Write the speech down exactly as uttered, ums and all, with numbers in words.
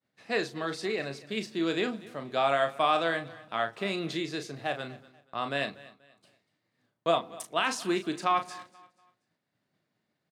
His mercy and his peace be with you from God our Father and our King Jesus in heaven. Amen. Well, last week we talked